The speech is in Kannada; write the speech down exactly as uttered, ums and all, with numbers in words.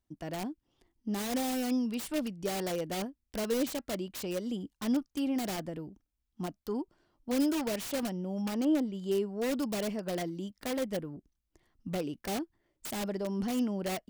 ನಂತರ ನಾರಾಯಣ್ ವಿಶ್ವವಿದ್ಯಾಲಯದ ಪ್ರವೇಶ ಪರೀಕ್ಷೆಯಲ್ಲಿ ಅನುತ್ತೀರ್ಣರಾದರು ಮತ್ತು ಒಂದು ವರ್ಷವನ್ನು ಮನೆಯಲ್ಲಿಯೇ ಓದು-ಬರೆಹಗಳಲ್ಲಿ ಕಳೆದರು, ಬಳಿಕ ಸಾವಿರದ ಒಂಬೈನೂರ